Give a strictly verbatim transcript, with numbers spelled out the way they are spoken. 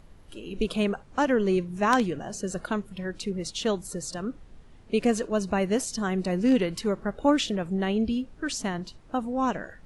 became utterly valueless as a comforter to his chilled system, because it was by this time diluted to a proportion of ninety percent of water.